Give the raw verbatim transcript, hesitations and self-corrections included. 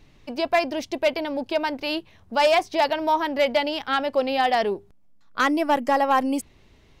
విద్యపై దృష్టి పెట్టిన ముఖ్యమంత్రి వైఎస్ జగన్మోహన్ రెడ్డి అని ఆమె కొనియాడారు. అన్ని వర్గాల వారిని